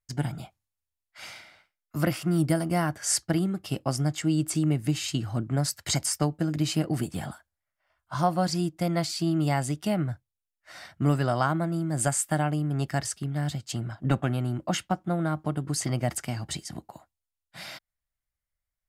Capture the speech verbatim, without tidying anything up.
zbraně. Vrchní delegát s prýmky označujícími vyšší hodnost předstoupil, když je uviděl. Hovoříte naším jazykem? Mluvil lámaným, zastaralým nikarským nářečím, doplněným o špatnou nápodobu synigarského přízvuku.